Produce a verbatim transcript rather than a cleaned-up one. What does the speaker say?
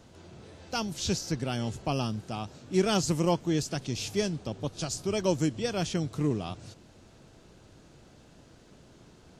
Tam wszyscy grają w palanta i raz w roku jest takie święto, podczas którego wybiera się króla.